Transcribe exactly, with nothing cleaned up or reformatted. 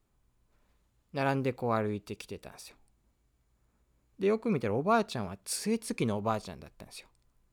並んでこう歩いてきてたんですよ。でよく見たらおばあちゃんは杖つきのおばあちゃんだったんですよ。